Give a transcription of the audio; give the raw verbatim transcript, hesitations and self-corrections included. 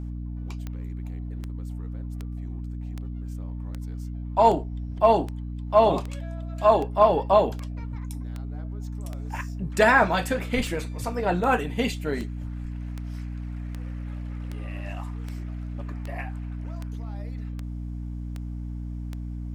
which bay became infamous for events that fueled the Cuban Missile Crisis. Oh, oh, oh, oh, oh, oh. Now that was close. Damn, I took history. It's something I learned in history. Yeah, look at that.